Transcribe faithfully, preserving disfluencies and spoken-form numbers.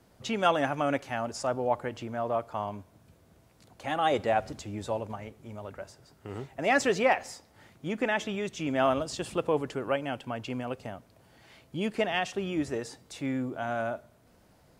Gmailing, I have my own account. It's cyberwalker at gmail dot com. Can I adapt it to use all of my email addresses? Mm-hmm. And the answer is yes. You can actually use Gmail, and let's just flip over to it right now to my Gmail account. You can actually use this to uh,